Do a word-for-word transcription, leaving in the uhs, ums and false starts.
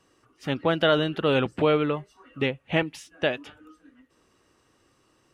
Se encuentra dentro del pueblo de Hempstead.